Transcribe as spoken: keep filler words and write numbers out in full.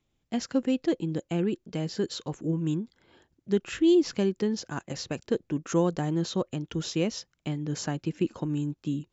Excavated in the arid deserts of Wyoming, the tree skeletons are expected to draw dinosaur enthusiasts and the scientific community.